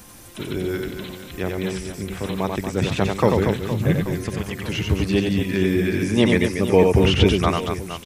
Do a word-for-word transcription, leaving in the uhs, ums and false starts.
Ja jest informatyk zaściankowy, co by niektórzy powiedzieli z Niemiec, no bo polszczyzna.